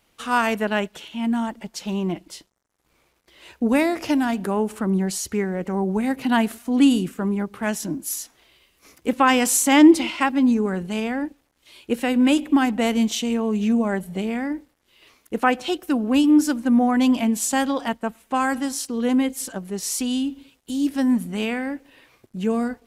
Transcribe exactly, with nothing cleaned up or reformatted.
high that I cannot attain it. Where can I go from your spirit, or where can I flee from your presence? If I ascend to heaven, you are there. If I make my bed in Sheol, you are there. If I take the wings of the morning and settle at the farthest limits of the sea, even there, your